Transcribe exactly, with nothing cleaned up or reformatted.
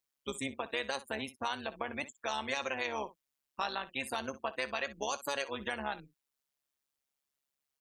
ਤੁਸੀਂ ਪਤੇ ਦਾ ਸਹੀ ਸਥਾਨ ਲੱਭਣ ਵਿੱਚ ਕਾਮਯਾਬ ਰਹੇ ਹੋ। ਹਾਲਾਂਕਿ ਸਾਨੂੰ ਪਤੇ ਬਾਰੇ ਬਹੁਤ ਸਾਰੇ ਉਲਝਣ ਹਨ।